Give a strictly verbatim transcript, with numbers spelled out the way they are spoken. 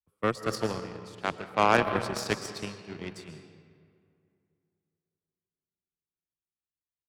First Thessalonians chapter five, verses sixteen through eighteen.